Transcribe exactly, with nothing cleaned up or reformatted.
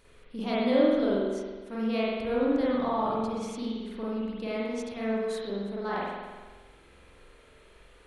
He had no clothes, for he had thrown them all into the sea before he began his terrible swim for life.